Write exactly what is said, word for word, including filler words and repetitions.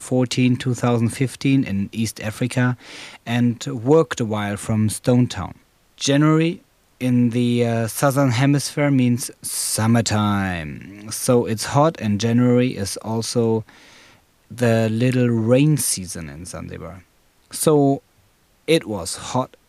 fourteen to two thousand fifteen in East Africa and worked a while from Stone Town. January in the uh, southern hemisphere means summertime. So it's hot, and January is also the little rain season in Zanzibar. So it was hot